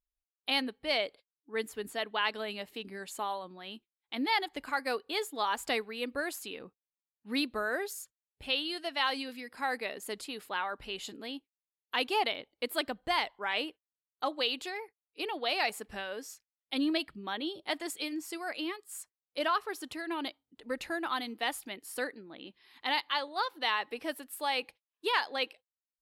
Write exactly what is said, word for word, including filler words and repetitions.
And the bit, Rincewind said, waggling a finger solemnly. And then if the cargo is lost, I reimburse you. Reimburse? Pay you the value of your cargo, said Two Flower patiently. I get it. It's like a bet, right? A wager? In a way, I suppose. And you make money at this inn, Sewer Ants? It offers a turn on return on investment, certainly. And I, I love that because it's like, yeah, like,